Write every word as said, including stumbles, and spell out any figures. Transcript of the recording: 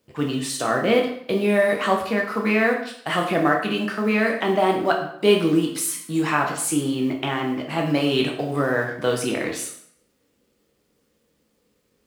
when you started in your healthcare career, a healthcare marketing career, and then what big leaps you have seen and have made over those years?